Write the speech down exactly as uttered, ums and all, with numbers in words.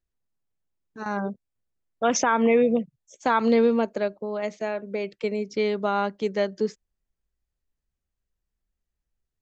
हाँ, और सामने भी सामने भी मत रखो, ऐसा बेड के नीचे बा किधर दूस